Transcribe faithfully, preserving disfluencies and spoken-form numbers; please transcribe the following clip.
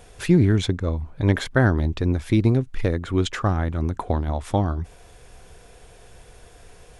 A few years ago, an experiment in the feeding of pigs was tried on the Cornell farm.